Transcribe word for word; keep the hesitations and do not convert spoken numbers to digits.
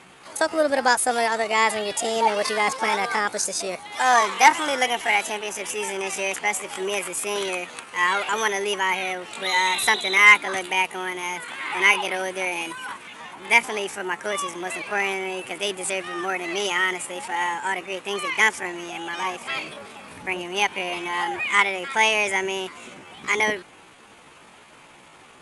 Talk a little bit about some of the other guys on your team and what you guys plan to accomplish this year. Uh, definitely looking for that championship season this year, especially for me as a senior. Uh, I, I want to leave out here with uh, something that I can look back on as when I get older, and definitely for my coaches, most importantly, because they deserve it more than me, honestly, for uh, all the great things they've done for me in my life and bringing me up here. And um, out of the players, I mean, I know